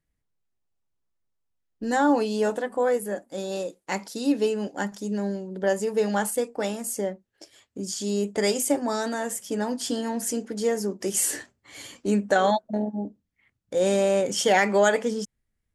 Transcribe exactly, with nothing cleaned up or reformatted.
Não, e outra coisa, é, aqui veio, aqui no, no Brasil veio uma sequência de três semanas que não tinham cinco dias úteis. Então, é, che- agora que a gente